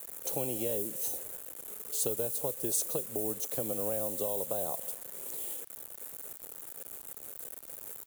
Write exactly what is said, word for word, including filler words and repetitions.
twenty-eighth. So that's what this clipboard's coming around is all about.